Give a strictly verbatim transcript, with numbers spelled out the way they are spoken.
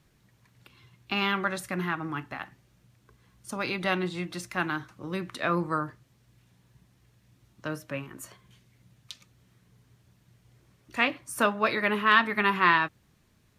And we're just going to have them like that. So what you've done is you've just kind of looped over those bands. Okay, so what you're going to have, you're going to have